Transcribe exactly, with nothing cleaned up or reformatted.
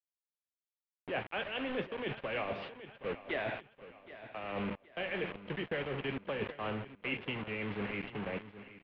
Yeah, I, I mean, they still made playoffs. But, yeah. Um, and to be fair, though, he didn't play a ton. eighteen games in eighteen nights.